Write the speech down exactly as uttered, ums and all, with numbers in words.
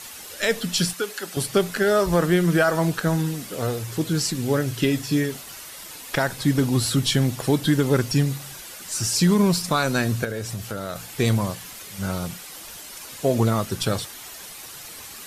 ето, че стъпка по стъпка вървим, вярвам към каквото и да си говорим, Кейти, както и да го сучим, каквото и да въртим. Със сигурност това е най-интересната тема на по-голямата част